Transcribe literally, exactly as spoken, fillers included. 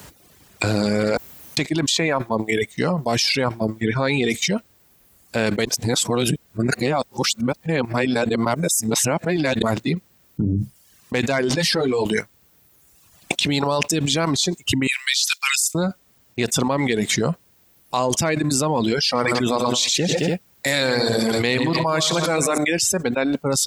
Ee, bir şekilde bir şey yapmam gerekiyor. Başvuru yapmam gerekiyor. Hangi gerekiyor? Ee, ben size soracağım. Ya hoş değil mi? Hayırlı vermesin. Mesela ben ilerleyeyim. Bedelli de şöyle oluyor. iki bin yirmi altı yapacağım için iki bin yirmi beşte parasını yatırmam gerekiyor. altı ayda bir zam alıyor. Şu an iki yüz altmış iki. Ee, memur maaşına kadar zam gelirse bedelli parası